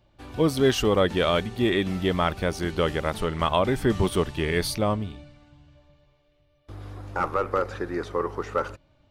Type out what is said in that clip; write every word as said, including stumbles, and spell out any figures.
عضو شورای عالی علمی مرکز دایره المعارف بزرگ اسلامی. اول باید خیلی اظهار خوشبختی